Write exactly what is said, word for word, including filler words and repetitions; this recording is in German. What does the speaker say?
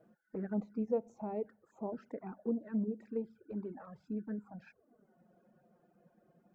Während dieser Zeit forschte er unermüdlich in den Archiven von